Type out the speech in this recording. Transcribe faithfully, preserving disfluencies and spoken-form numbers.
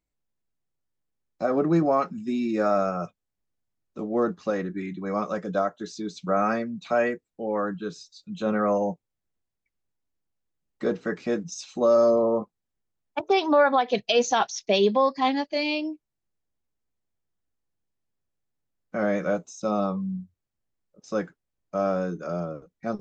How would we want the uh the wordplay to be? Do we want like a Doctor Seuss rhyme type, or just general good for kids flow? I think more of like an Aesop's fable kind of thing. All right, that's um, it's like uh, uh,